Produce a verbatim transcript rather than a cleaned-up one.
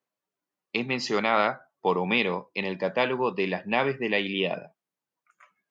Es mencionada por Homero en el Catálogo de las naves de la Ilíada.